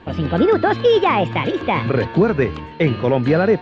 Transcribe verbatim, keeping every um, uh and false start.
Cinco minutos y ya está lista. Recuerde, en Colombia la arepa